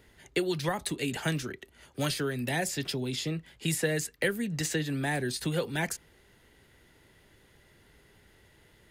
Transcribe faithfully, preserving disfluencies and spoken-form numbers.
it will drop to eight hundred. Once you're in that situation, he says every decision matters to help max